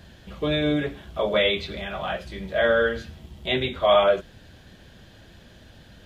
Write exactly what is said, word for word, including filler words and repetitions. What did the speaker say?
Include a way to analyze student errors, and because